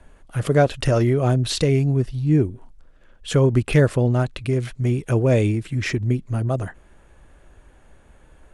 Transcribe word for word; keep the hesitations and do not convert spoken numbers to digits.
I forgot to tell you I'm staying with you, so be careful not to give me away if you should meet my mother."